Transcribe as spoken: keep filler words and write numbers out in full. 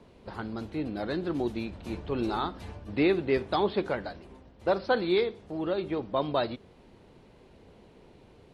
प्रधानमंत्री नरेंद्र मोदी की तुलना देव देवताओं से कर डाली। दरअसल ये पूरा जो बमबाजी